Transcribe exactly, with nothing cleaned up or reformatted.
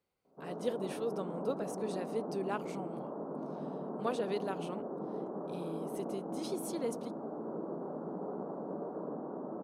à dire des choses dans mon dos parce que j'avais de l'argent, moi. Moi, j'avais de l'argent et c'était difficile à expliquer.